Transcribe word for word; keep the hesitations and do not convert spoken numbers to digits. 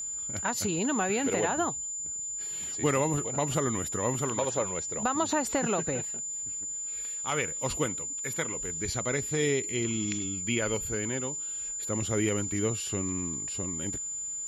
Ah, sí, no me había enterado. Bueno, sí, bueno, sí, vamos, bueno, vamos a lo nuestro. Vamos a lo, vamos nuestro. A lo nuestro. Vamos a Esther López. A ver, os cuento. Esther López desaparece el día doce de enero. Estamos a día veintidós. Son, son entre